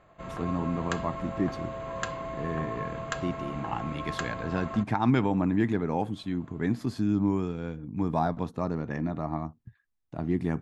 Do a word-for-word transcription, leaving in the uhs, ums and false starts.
få hende rundt, og bare klippe det til. Øh, det, det er meget mega svært. Altså de kampe, hvor man virkelig har været offensiv på venstre side mod, øh, mod Vipers, der har det været Anna, der har, der virkelig har